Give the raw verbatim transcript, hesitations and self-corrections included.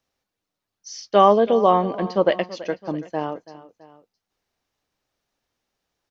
Stall it along until the extra comes out.